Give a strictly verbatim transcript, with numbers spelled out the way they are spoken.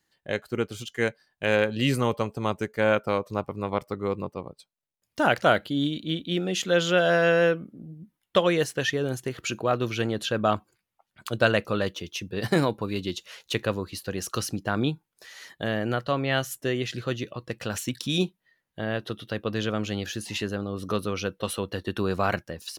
który troszeczkę liznął tą tematykę, to, to na pewno warto go odnotować. Tak, tak I, i, i myślę, że to jest też jeden z tych przykładów, że nie trzeba daleko lecieć, by opowiedzieć ciekawą historię z kosmitami. Natomiast jeśli chodzi o te klasyki, to tutaj podejrzewam, że nie wszyscy się ze mną zgodzą, że to są te tytuły warte